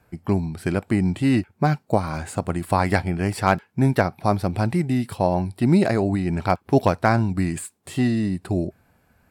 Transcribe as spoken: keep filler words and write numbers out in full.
กลุ่มศิลปินที่มากกว่า Spotify อย่างเห็นได้ชัดเนื่องจากความสัมพันธ์ที่ดีของจิมมี่ ไอ โอ วี นะครับผู้ก่อตั้ง Beats ที่ถูก